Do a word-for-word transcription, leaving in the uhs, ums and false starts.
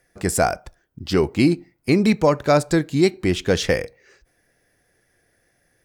के साथ, जो कि इंडी पॉडकास्टर की एक पेशकश है।